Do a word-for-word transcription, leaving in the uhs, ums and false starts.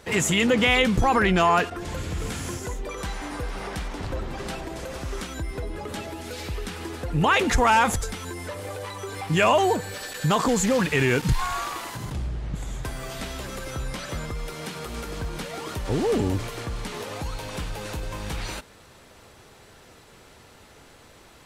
Is he in the game? Probably not. Minecraft? Yo? Knuckles, you're an idiot. Ooh.